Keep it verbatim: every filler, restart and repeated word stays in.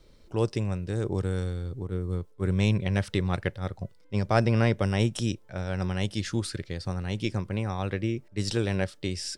Clothing வந்து ஒரு ஒரு ஒரு மெயின் என்எஃப்டி மார்க்கெட்டாக இருக்கும். நீங்கள் பார்த்தீங்கன்னா இப்போ நைக்கி நம்ம நைக்கி ஷூஸ் இருக்குது. ஸோ அந்த Nike company already digital NFTs